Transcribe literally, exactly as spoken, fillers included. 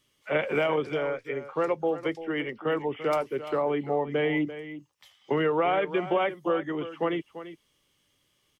Uh, that was uh, an incredible victory, an incredible shot that Charlie Moore made. When we arrived in Blacksburg, it was twenty